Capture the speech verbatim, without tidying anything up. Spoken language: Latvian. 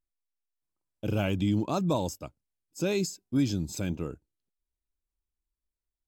Raidījumu atbalsta Ceis Vision Center.